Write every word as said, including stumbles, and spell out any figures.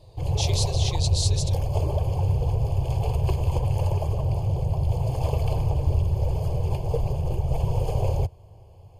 She says she has a sister?